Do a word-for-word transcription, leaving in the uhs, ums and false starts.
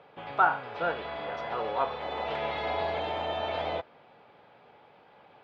Pak, sorry, ya saya luap.